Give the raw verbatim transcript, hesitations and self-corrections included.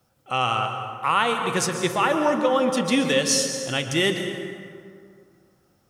Uh, I, because if, if I were going to do this, and I did